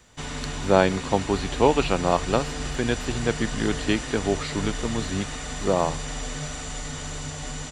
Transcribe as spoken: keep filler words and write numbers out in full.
Sein kompositorischer Nachlass befindet sich in der Bibliothek der Hochschule für Musik Saar.